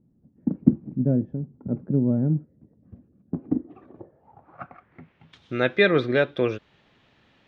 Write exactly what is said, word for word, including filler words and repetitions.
Дальше открываем. На первый взгляд тоже